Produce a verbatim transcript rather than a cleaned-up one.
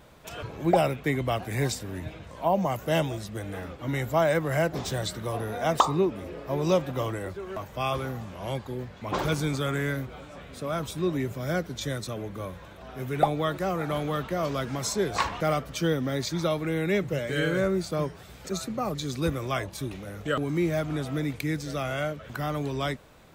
We got to think about the history. All my family's been there. I mean, if I ever had the chance to go there, absolutely. I would love to go there. My father, my uncle, my cousins are there. So absolutely, if I had the chance, I would go. If it don't work out, it don't work out. Like my sis, got out the trip, man. She's over there in Impact, yeah. You know what I mean? So it's about just living life too, man. Yeah. With me having as many kids as I have, I kind of would like